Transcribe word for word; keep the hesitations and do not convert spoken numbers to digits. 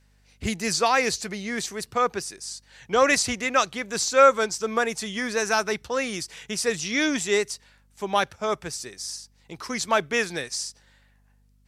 He desires to be used for his purposes. Notice he did not give the servants the money to use as how they please. He says, use it for my purposes. Increase my business.